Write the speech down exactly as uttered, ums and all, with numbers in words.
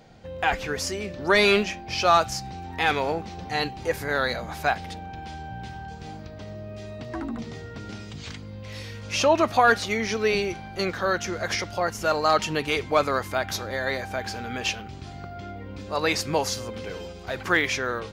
accuracy, range, shots, ammo, and if area of effect. Shoulder parts usually incur two extra parts that allow to negate weather effects or area effects in a mission. Well, at least most of them do. I'm pretty sure